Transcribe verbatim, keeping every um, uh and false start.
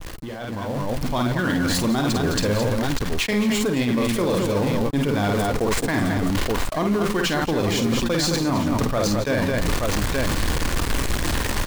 The Admiral, upon hearing this lamentable tale, changed the name of Philophil into that of Port Famine, under which appellation the place is known to the present day.